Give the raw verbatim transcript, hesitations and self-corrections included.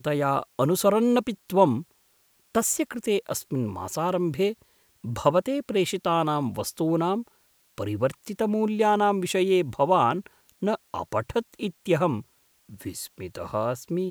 तया अनुसरन्नपि त्वं तस्य कृते अस्मिन् मासारम्भे भवते प्रेषितानां वस्तूनां परिवर्तितमूल्यानां विषये भवान् न अपठत् इत्यहं विस्मितः अस्मि।